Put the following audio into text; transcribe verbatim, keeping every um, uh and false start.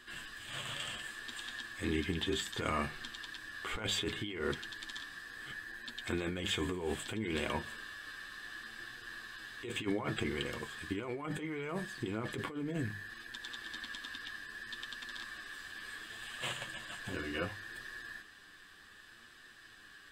and you can just uh, press it here, and that makes a little fingernail. If you want fingernails. If you don't want fingernails, you don't have to put them in. There we go.